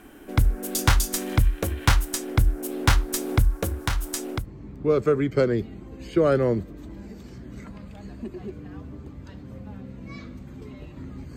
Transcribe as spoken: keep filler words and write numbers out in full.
Worth every penny. Shine on.